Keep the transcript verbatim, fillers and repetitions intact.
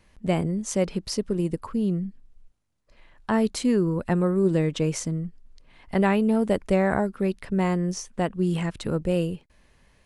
Then said Hypsipyle the queen, I too am a ruler, Jason, and I know that there are great commands that we have to obey.